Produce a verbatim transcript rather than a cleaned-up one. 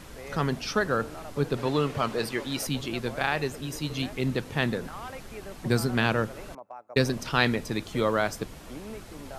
common trigger with the balloon pump is your E C G. The V A D is E C G independent. It doesn't matter. It doesn't time it to the Q R S.